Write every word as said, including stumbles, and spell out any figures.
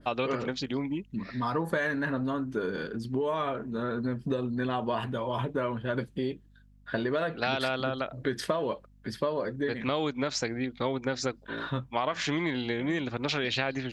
حضرتك في نفس اليوم دي. معروفة يعني إن إحنا بنقعد أسبوع نفضل نلعب واحدة واحدة ومش عارف إيه. خلي بالك لا بت... لا لا بت... لا بتفوق بتفوق الدنيا. بتموت نفسك دي، بتموت نفسك. ومعرفش مين اللي مين اللي في النشر الاشاعه دي في